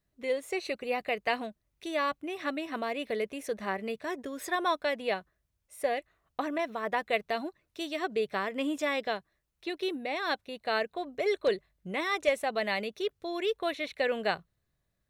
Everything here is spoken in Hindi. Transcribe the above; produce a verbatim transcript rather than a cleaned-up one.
दिल से शुक्रिया करता हूँ कि आपने हमें हमारी गलती सुधारने का दूसरा मौका दिया, सर और मैं वादा करता हूँ कि यह बेकार नहीं जाएगा, क्योंकि मैं आपकी कार को बिलकुल नया जैसा बनाने की पूरी कोशिश करूँगा।